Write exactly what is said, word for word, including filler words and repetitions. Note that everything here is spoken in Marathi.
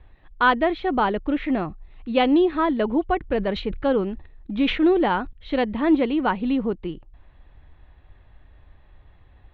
आदर्श बालकृष्ण यांनी हा लघुपट प्रदर्शित करून जिष्णूला श्रद्धांजली वाहिली होती.